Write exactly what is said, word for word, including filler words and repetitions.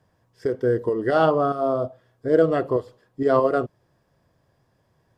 se te colgaba, era una cosa. Y ahora